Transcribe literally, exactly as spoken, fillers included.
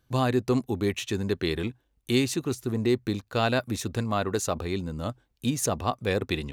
ഭാര്യത്വം ഉപേക്ഷിച്ചതിന്റെ പേരിൽ യേശുക്രിസ്തുവിന്റെ പിൽക്കാല വിശുദ്ധന്മാരുടെ സഭയിൽ നിന്ന് ഈ സഭ വേർപിരിഞ്ഞു.